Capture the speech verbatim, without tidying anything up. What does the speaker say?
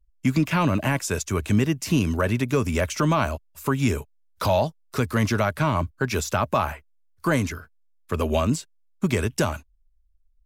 you can count on access to a committed team ready to go the extra mile for you. Call, click Grainger dot com, or just stop by. Grainger, for the ones who get it done.